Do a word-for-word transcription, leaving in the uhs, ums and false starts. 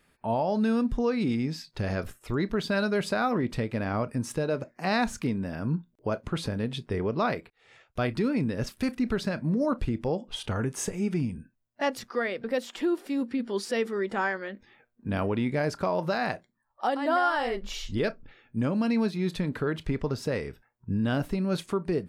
all new employees to have three percent of their salary taken out instead of asking them what percentage they would like. By doing this, fifty percent more people started saving. That's great, because too few people save for retirement. Now, what do you guys call that? A nudge. Yep. No money was used to encourage people to save. Nothing was forbidden.